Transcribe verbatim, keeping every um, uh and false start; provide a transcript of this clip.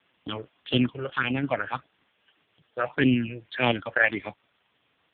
เราเชิญคุณลูกค้านั่งก่อนนะครับแล้วเป็นเชิญกาแฟดีครับ